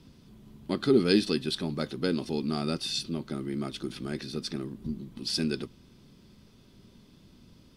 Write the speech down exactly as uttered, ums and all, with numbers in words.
I could have easily just gone back to bed, and I thought, no, that's not going to be much good for me, because that's going to send it to